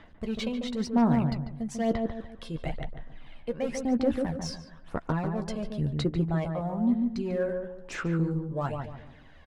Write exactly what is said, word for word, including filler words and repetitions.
But he changed his mind and said, "Keep it. It makes no difference, for I will take you to be my own dear, true wife."